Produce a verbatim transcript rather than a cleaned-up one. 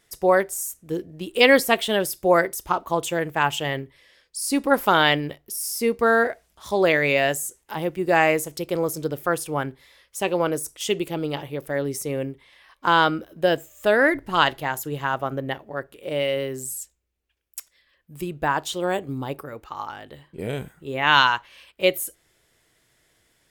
sports, the, the intersection of sports, pop culture, and fashion. Super fun, super hilarious. I hope you guys have taken a listen to the first one. Second one is should be coming out here fairly soon. Um, the third podcast we have on the network is the Bachelorette Micropod. Yeah. Yeah. It's